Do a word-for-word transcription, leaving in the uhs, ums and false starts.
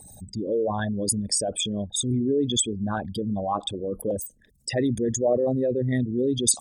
The O-line wasn't exceptional, so he really just was not given a lot to work with. Teddy Bridgewater, on the other hand, really just